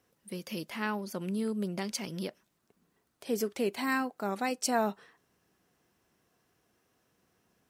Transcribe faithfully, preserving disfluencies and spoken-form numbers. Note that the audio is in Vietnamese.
về thể thao giống như mình đang trải nghiệm. Thể dục thể thao có vai trò